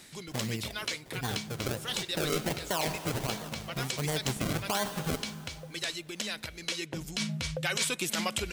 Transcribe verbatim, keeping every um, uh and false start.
Me ya yigbe ni anka me me yegbevu. Gary so kiss na ma to